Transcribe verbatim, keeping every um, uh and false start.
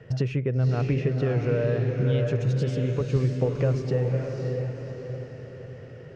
Teší, keď nám napíšete, že niečo, čo ste si vypočuli v podcaste,